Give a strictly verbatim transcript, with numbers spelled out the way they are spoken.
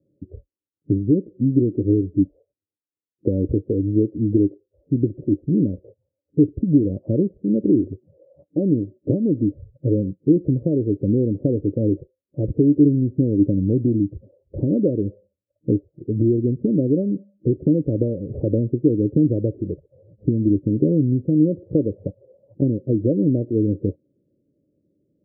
зет игрек versus так, это зет игрек сибиртриснимат, ეს ფიგურა არის სიმეტრიული. ანუ გამოდის, რომ ეს მხარესაც და მეორე მხარესაც არის აბსოლუტური მნიშვნელობით, ანუ მოდულით თანაბარი ეს დივერგენცია, მაგრამ ერთმანეთს საბალანსებია ერთმანეთს აბატიბებს. სიმდიდრეს იმიტომ რომ ნისანი აქვს სხვადასხვა. ანუ აი ძალიან მარტივად